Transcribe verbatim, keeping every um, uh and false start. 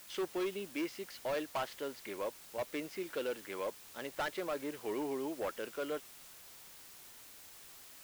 so पयलीं basics oil पास्टल्स घेवप वा पेन्सिल कलर्स घेवप आनी ताचे मागीर हळू हळू वॉटर कलर